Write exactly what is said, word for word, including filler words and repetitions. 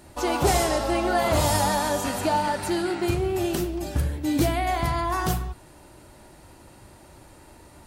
Take anything less, it's got to be.